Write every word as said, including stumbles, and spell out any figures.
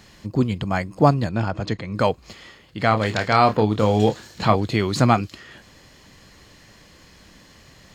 官員同埋軍人呢係發出警告。而家為大家報道頭條新聞。